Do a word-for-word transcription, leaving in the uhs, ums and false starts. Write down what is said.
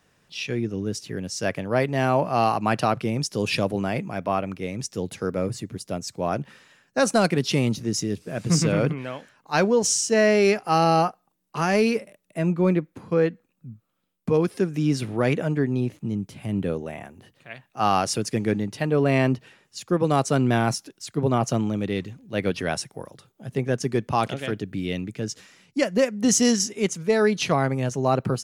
show you the list here in a second. Right now, uh, my top game, still Shovel Knight. My bottom game, still Turbo Super Stunt Squad. That's not going to change this episode. No. I will say uh, I am going to put both of these right underneath Nintendo Land. Okay. Uh, so it's going to go Nintendo Land, Scribblenauts Unmasked, Scribblenauts Unlimited, Lego Jurassic World. I think that's a good pocket okay. for it to be in because, yeah, th- this is, it's very charming. It has a lot of personality.